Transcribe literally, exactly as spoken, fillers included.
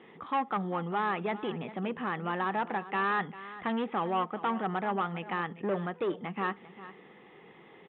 ข้อกังวลว่ายติเนี่ยจะไม่ผ่านวาระรับหลักการทั้งนี้สวก็ต้องระมัดระวังในการลงมตินะคะ